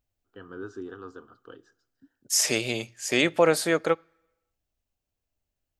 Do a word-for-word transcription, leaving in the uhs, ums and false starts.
en vez de seguir a los demás países. Sí, sí, por eso yo creo